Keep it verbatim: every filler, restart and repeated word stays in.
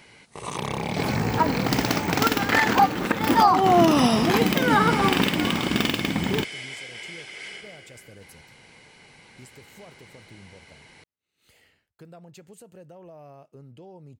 Este foarte, foarte important. Când am început să predau la, în două mii